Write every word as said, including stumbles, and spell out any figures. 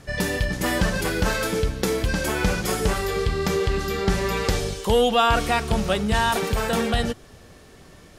Com o barco a acompanhar-te também.